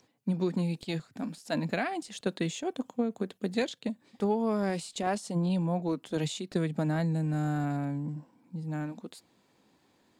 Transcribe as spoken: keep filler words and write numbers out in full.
не будет никаких там социальных гарантий, что-то еще такое, какой-то поддержки, то сейчас они могут рассчитывать банально на, не знаю, на какую-то